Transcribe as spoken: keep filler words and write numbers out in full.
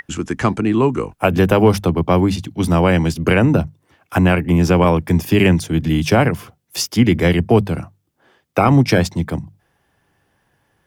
with the company logo. А для того, чтобы повысить узнаваемость бренда, она организовала конференцию для эйч ар-ов в стиле Гарри Поттера. Там участникам